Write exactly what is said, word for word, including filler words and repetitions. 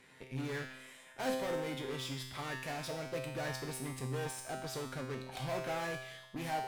here. As part of Major Issues Podcast, I want to thank you guys for listening to this episode covering Hawkeye. We have